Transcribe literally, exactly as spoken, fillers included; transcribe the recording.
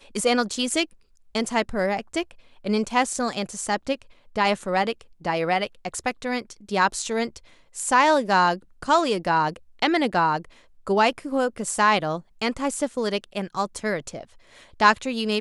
is analgesic, antipyrectic, an intestinal antiseptic, diaphoretic, diuretic, expectorant, deobstruent, sialagogue, cholagogue, emmenagogue, glycococidal, antisyphilitic, and alterative. Doctor, you may